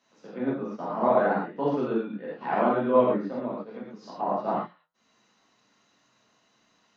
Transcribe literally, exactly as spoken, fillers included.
سفينة الصحراء يعني تقصد الحيوان اللي هو بيسمى سفينة الصحراء، صح؟